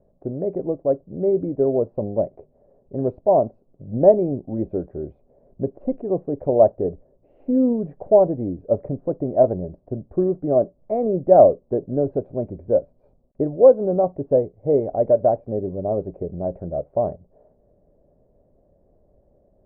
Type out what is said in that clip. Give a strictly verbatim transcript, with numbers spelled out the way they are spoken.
to make it look like maybe there was some link. In response, many researchers meticulously collected huge quantities of conflicting evidence to prove beyond any doubt that no such link exists. It wasn't enough to say, hey, I got vaccinated when I was a kid and I turned out fine.